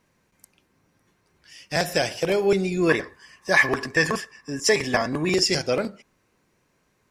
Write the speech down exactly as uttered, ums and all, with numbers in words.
Ata kra n win yuri taḥbult n tatut d tagella n wi as-iheddren.